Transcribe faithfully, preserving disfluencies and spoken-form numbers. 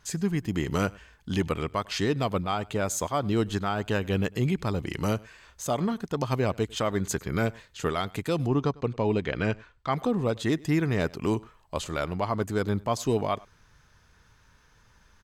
සිදුවී තිබීම ලිබරල් පක්ෂයේ නවනායකයා සහ නියෝජ්‍යනායකයා ගැන එඟි පලවීම සරණාගත භාවය අපේක්ෂාවෙන් සිටින ශ්‍රී ලාංකික මුරුගප්පන් පවුල ගැන කම්කරු රජයේ තීරණය ඇතුළු ඔස්ට්‍රේලියානු මහමැතිවරණයෙන් පසුව වාර්තා